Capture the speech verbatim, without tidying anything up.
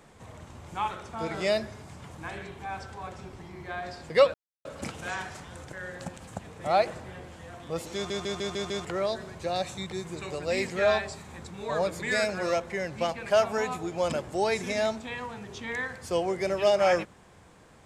Not a ton. Do it again. ninety pass blocking for you guys. So go. Back, all right. Let's do do do do do do drill. Josh, you do the so delay drill. Guys, once again, drill. We're up here in bump coverage. We want to avoid him. So we're going to run our